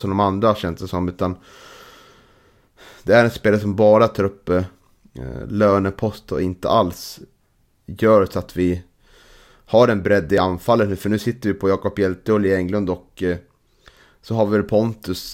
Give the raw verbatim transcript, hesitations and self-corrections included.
som de andra känns det som, utan det är en spelare som bara tar upp eh, lönepost och inte alls gör så att vi har en bredd i anfallet. För nu sitter vi på Jakob Hjelte och Lee Englund och eh, så har vi Pontus